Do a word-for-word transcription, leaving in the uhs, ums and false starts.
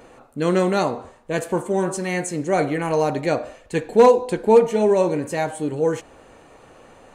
No, no, no. That's performance-enhancing drug. You're not allowed to go. To quote, to quote Joe Rogan, it's absolute horseshit.